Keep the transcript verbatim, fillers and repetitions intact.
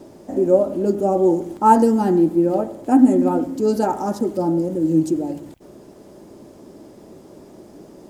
ပြီးတော့လွတ်သွားဖို့အားလုံးကနေပြီးတော့တတ်နိုင်လောက်ကြိုးစားအားထုတ်သွားမယ်လို့ယုံကြည်ပါတယ်